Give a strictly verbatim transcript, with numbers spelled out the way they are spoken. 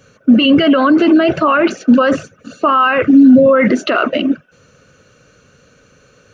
Being alone with my thoughts was far more disturbing.